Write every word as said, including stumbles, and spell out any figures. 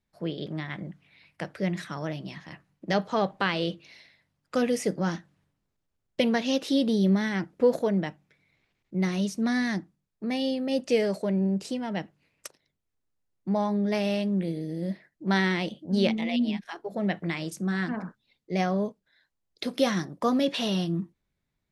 คุยงานกับเพื่อนเขาอะไรเงี้ยค่ะ แล้วพอไปก็รู้สึกว่าเป็นประเทศที่ดีมากผู้คนแบบ nice มากไม่ไม่เจอคนที่มาแบบมองแรงหรือมาเหอืยียดอะไรเงี้ยมค่ะผู้คนแบบ nice มากค่ะแล้วทุกอย่างก็ไม่แพง